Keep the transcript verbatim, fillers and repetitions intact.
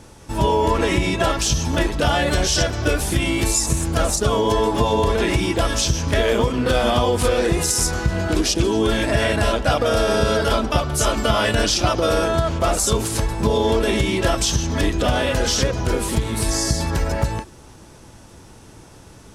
Wurde Hidapsch mit deiner Scheppe fies, dass du wurde Hidapsch kein Hundehaufe ist. Du Stuhl in einer Dabbe, dann pappt's an deiner Schlappe. Pass auf, wurde Hidapsch mit deiner Scheppe fies.